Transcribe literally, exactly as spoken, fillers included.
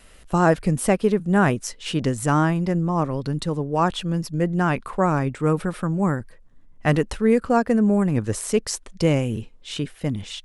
Five consecutive nights she designed and modeled until the watchman's midnight cry drove her from work, and at three o'clock in the morning of the sixth day she finished.